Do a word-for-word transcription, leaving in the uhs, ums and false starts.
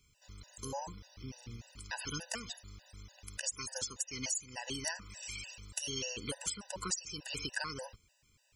o hacerlo todo. Estas dos opciones en la vida, que lo puse un poco así simplificado,